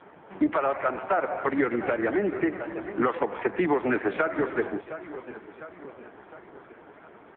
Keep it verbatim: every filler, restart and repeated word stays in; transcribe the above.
y para alcanzar prioritariamente los objetivos necesarios de justicia.